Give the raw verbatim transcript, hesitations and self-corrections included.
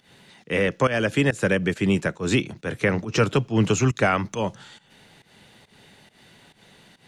E poi alla fine sarebbe finita così, perché a un certo punto sul campo